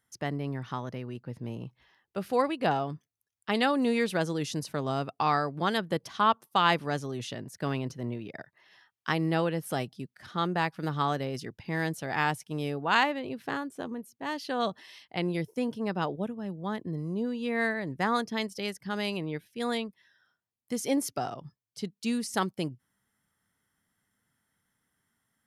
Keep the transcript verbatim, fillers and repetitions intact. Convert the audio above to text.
spending your holiday week with me. Before we go, I know New Year's resolutions for love are one of the top five resolutions going into the new year. I know what it's like. You come back from the holidays, your parents are asking you, why haven't you found someone special? And you're thinking about, what do I want in the new year? And Valentine's Day is coming, and you're feeling this inspo to do something